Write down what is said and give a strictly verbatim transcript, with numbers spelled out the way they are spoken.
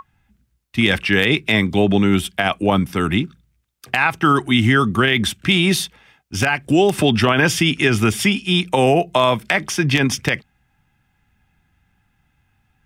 T F J, and Global News at one thirty. After we hear Greg's piece, Zach Wolf will join us. He is the C E O of Exigence Tech.